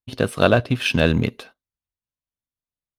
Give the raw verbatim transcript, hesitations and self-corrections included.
ich das relativ schnell mit.